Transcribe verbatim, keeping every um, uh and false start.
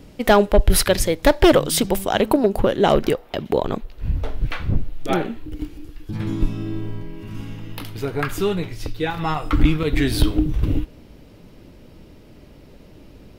un po' più scarsetta, però si può fare, comunque l'audio è buono. Vai. Mm. Questa canzone che si chiama Viva Gesù.